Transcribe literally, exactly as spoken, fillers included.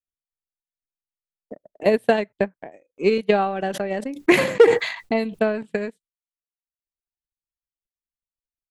Exacto. Y yo ahora soy así. Entonces